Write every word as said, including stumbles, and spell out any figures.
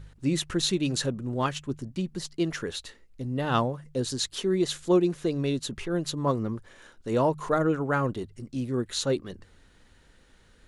These proceedings had been watched with the deepest interest, and now, as this curious floating thing made its appearance among them, they all crowded around it in eager excitement.